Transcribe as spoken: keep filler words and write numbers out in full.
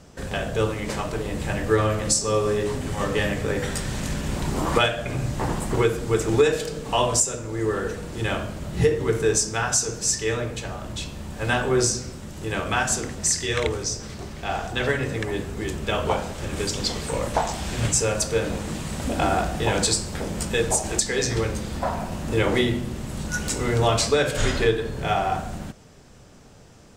at building a company and kind of growing it slowly and organically. But with with Lyft, all of a sudden we were, you know, hit with this massive scaling challenge, and that was, you know, massive scale was uh, never anything we had, we had dealt with in a business before, and so that's been, uh, you know, just it's it's crazy when, you know, we when we launched Lyft, we could. Uh,